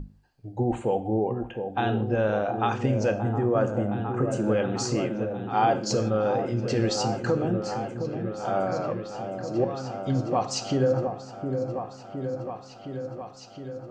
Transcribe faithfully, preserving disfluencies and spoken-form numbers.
go for gold, and uh, I think that video has been pretty well received. I had some uh, interesting comments, uh, in particular